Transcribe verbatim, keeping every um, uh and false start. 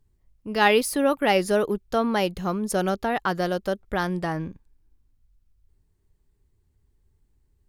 গাড়ী চোৰক ৰাইজৰ উত্তম মাধ্যম জনতাৰ আদালতত প্ৰাণদান